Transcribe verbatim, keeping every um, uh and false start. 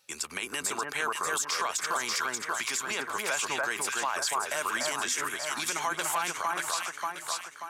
Of maintenance, maintenance and repair, and repair pros trust Grainger because we have professional grade supplies for every industry, even hard to find products.